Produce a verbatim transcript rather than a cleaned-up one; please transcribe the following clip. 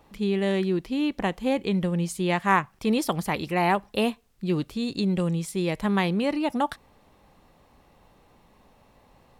ทีเลยอยู่ที่ประเทศอินโดนีเซียค่ะทีนี้สงสัยอีกแล้วเอ๊ะอยู่ที่อินโดนีเซียทำไมไม่เรียกนก